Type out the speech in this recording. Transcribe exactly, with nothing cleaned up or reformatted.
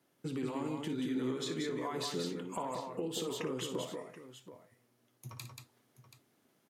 belonging to the University of Iceland are also close by.